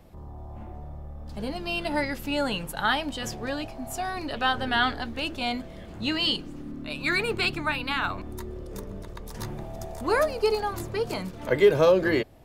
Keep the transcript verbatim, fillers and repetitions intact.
I didn't mean to hurt your feelings. I'm just really concerned about the amount of bacon you eat. You're eating bacon right now. Where are you getting all this bacon? I get hungry.